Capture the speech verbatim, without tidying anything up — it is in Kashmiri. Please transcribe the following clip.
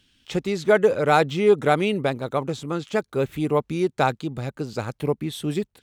چٔھتیٖس گَڑھ راجیہ گرٛامیٖن بیٚنٛک اکاونٹَس منٛز چھےٚ کٲفی رۄپیہِ تاکہِ بہٕ ہٮ۪کہٕ زٕ ہتھَ رۄپیہِ سوٗزِتھ؟